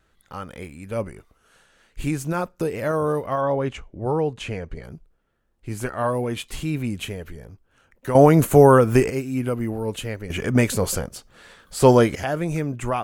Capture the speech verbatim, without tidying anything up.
on A E W. He's not the R O H World Champion. He's the R O H T V Champion. Going for the A E W World Championship, it makes no sense. So, like, having him drop